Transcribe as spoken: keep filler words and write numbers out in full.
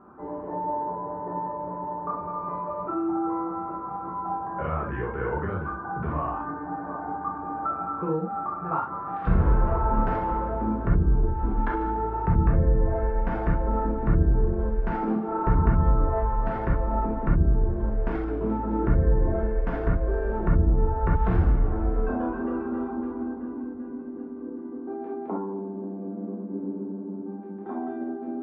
Radio Beograd dva. Klub dva.